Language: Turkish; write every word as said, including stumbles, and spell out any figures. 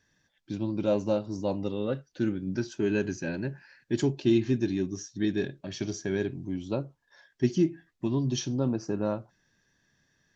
Biz bunu biraz daha hızlandırarak tribünde söyleriz yani. Ve çok keyiflidir. Yıldız Tilbe'yi de aşırı severim bu yüzden. Peki bunun dışında mesela